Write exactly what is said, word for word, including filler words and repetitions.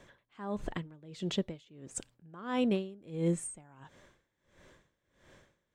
health and relationship issues. My name is Sarah.